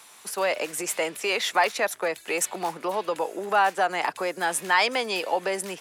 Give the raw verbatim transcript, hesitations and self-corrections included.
svojej existencie. Švajčiarsko je v prieskumoch dlhodobo uvádzané ako jedna z najmenej obéznych